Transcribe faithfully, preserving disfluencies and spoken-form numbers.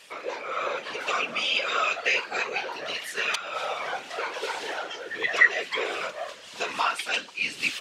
The muscle is the